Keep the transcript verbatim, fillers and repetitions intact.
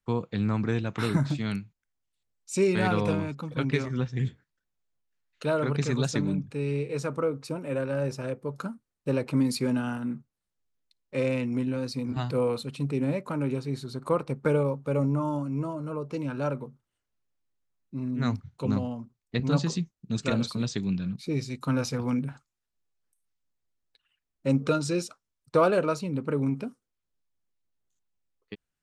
po- el nombre de la producción, Sí, no, a mí también pero me creo que sí es confundió. la segunda. Claro, Creo que porque sí es la segunda. justamente esa producción era la de esa época, de la que mencionan en Ajá. mil novecientos ochenta y nueve cuando ya se hizo ese corte, pero, pero no, no, no lo tenía largo. Mm, No, no. como, no, Entonces co- sí, nos claro, quedamos con la sí. segunda, ¿no? Sí, sí, con la segunda. Entonces, te voy a leer la siguiente pregunta.